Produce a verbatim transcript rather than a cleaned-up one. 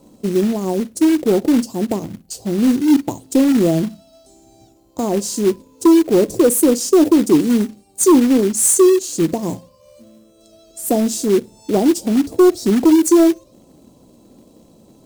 迎来中国共产党成立一百周年，二是中国特色社会主义进入新时代，三是完成脱贫攻坚。